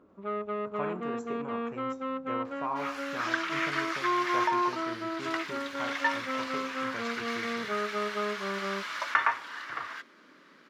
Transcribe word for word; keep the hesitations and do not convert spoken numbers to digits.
According to the statement of claims, there were foul, grounds, intermittent practices to reduce cage height and cottage investigation.